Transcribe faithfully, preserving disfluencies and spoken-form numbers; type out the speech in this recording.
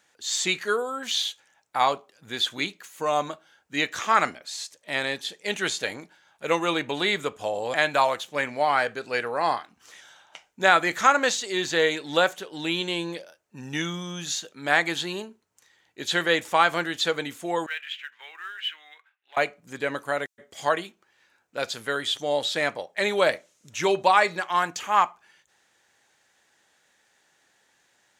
Seekers out this week from The Economist. And it's interesting. I don't really believe the poll, and I'll explain why a bit later on. Now, The Economist is a left-leaning news magazine. It surveyed five hundred seventy-four registered voters who like the Democratic Party. That's a very small sample. Anyway, Joe Biden on top.